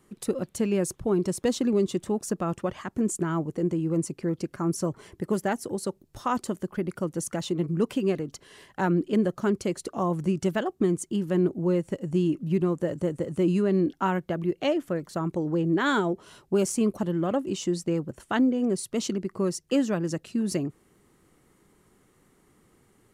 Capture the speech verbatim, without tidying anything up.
to Otilia's point, especially when she talks about what happens now within the U N Security Council, because that's also part of the critical discussion and looking at it um, in the context of the developments, even with the, you know, the, the, the, the U N R W A, for example, where now we're seeing quite a lot of issues there with funding, especially because Israel is accusing